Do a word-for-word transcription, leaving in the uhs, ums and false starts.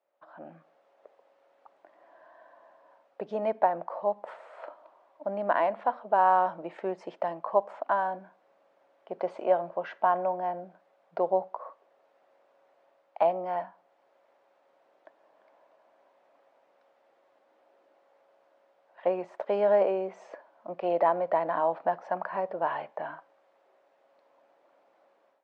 Beginne beim Kopf und nimm einfach wahr, wie fühlt sich dein Kopf an. Gibt es irgendwo Spannungen, Druck, Enge? Registriere es und gehe dann mit deiner Aufmerksamkeit weiter.